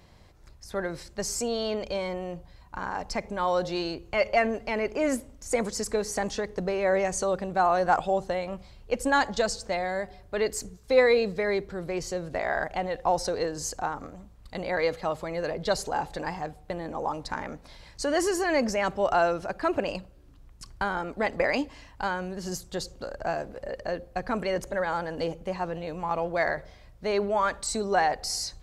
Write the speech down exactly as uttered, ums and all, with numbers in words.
sort of the scene in uh, technology, and, and, and it is San Francisco-centric, the Bay Area, Silicon Valley, that whole thing. It's not just there, but it's very, very pervasive there, and it also is um, an area of California that I just left and I have been in a long time. So this is an example of a company, um, RentBerry. Um, this is just a, a, a company that's been around, and they, they have a new model where they want to let